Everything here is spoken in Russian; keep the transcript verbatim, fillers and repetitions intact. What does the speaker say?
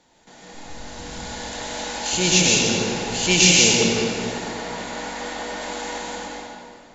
Хищник, хищник.